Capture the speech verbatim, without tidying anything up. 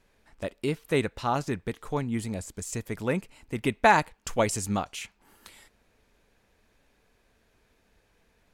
that if they deposited Bitcoin using a specific link, they'd get back twice as much.